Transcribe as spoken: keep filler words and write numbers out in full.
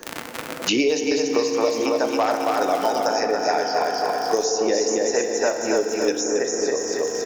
Ĝi estis proklamita parto de la Monda Heredaĵo pro sia escepta biodiverseco.